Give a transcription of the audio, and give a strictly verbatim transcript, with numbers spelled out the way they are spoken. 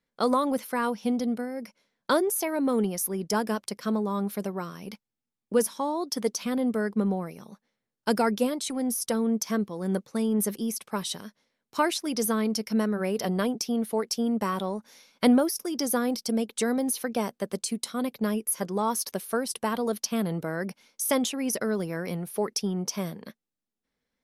along with Frau Hindenburg, unceremoniously dug up to come along for the ride, was hauled to the Tannenberg Memorial, a gargantuan stone temple in the plains of East Prussia, partially designed to commemorate a nineteen fourteen battle and mostly designed to make Germans forget that the Teutonic Knights had lost the First Battle of Tannenberg centuries earlier in fourteen ten.